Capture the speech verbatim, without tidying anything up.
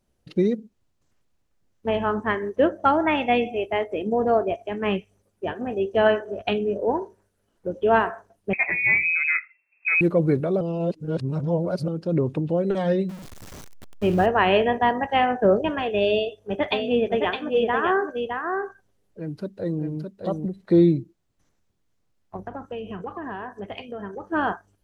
tiếp. Mày hoàn thành trước tối nay đây thì ta sẽ mua đồ đẹp cho mày, dẫn mày đi chơi, đi ăn đi uống, được chưa? Mày Như công việc đó là là không có cho được trong tối nay. thì bởi vậy nên ta mới trao thưởng cho mày nè. Mày thích ăn gì thì ta dẫn mày đi đó, đi đó. Em thích anh em thích anh tteokbokki. Còn tteokbokki Hàn Quốc á hả? Mày thích ăn đồ Hàn Quốc hả?